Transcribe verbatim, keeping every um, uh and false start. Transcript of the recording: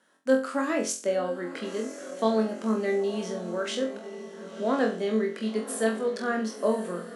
"The Christ," they all repeated, falling upon their knees in worship. One of them repeated several times over,